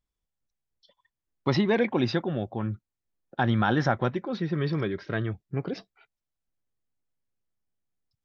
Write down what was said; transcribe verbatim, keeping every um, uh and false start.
Pues sí, ver el Coliseo como con animales acuáticos sí se me hizo medio extraño, ¿no crees?